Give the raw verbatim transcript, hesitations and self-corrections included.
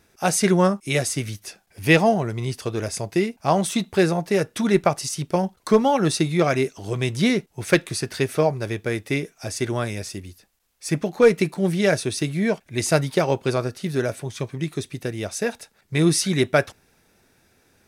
assez loin et assez vite. Véran, le ministre de la Santé, a ensuite présenté à tous les participants comment le Ségur allait remédier au fait que cette réforme n'avait pas été assez loin et assez vite. C'est pourquoi étaient conviés à ce Ségur les syndicats représentatifs de la fonction publique hospitalière, certes, mais aussi les patrons